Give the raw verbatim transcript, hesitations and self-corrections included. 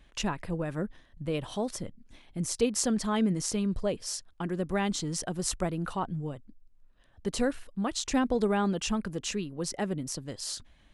track, however, they had halted and stayed some time in the same place, under the branches of a spreading cottonwood. The turf, much trampled around the trunk of the tree, was evidence of this.